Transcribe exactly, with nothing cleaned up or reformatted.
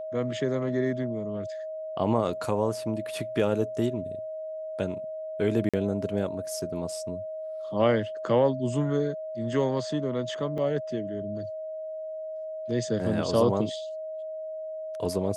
Ben bir şey deme gereği duymuyorum artık. Ama kaval şimdi küçük bir alet değil mi? Ben öyle bir yönlendirme yapmak istedim aslında. Hayır. Kaval uzun ve ince olmasıyla öne çıkan bir alet diye biliyorum ben. Neyse Ee, efendim, o sağlık zaman olsun. o zaman